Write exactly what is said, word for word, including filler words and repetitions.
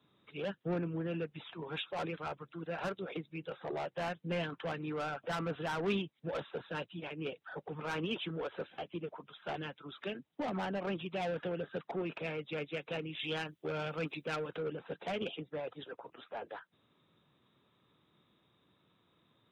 بۆ نمونە لە بیست و هەشت ساڵی ڕابردوودا هەردوو حیزبی دەسەڵاتدار نەیانتوانیوە دامەزراوەی موسساتی یعنی حکومڕانیەکی موسساتی لە کوردستانە دروستکەن و ئەمانە ڕەنگی داوەتەوە لەسەر کۆی کایە جیاجیەکانی ژیان و ڕەنگی داوەتەوە لەسەر کاری حیزبایەتیش لە کوردستاندا.